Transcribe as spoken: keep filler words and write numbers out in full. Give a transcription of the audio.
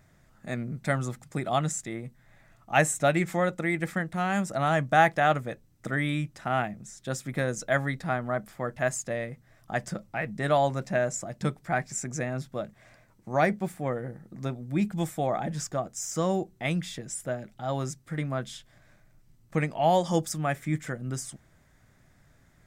in terms of complete honesty, I studied for it three different times, and I backed out of it three times just because every time right before test day, I took I did all the tests, I took practice exams, but right before, the week before, I just got so anxious that I was pretty much putting all hopes of my future in this.